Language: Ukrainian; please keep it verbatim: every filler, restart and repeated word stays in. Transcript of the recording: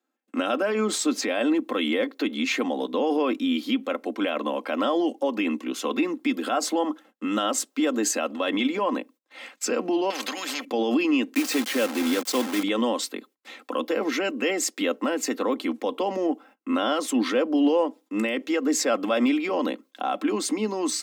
Нагадаю, соціальний проєкт тоді ще молодого і гіперпопулярного каналу один плюс один під гаслом «Нас п'ятдесят два мільйони». Це було в другій половині тисяча дев'ятсот дев'яностих. Проте вже десь п'ятнадцять років по тому нас уже було не п'ятдесят два мільйони, а плюс-мінус